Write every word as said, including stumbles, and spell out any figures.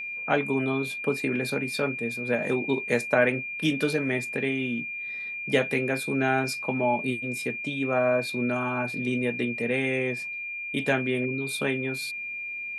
algunos posibles horizontes, o sea, u- u- estar en quinto semestre y ya tengas unas como iniciativas, unas líneas de interés y también unos sueños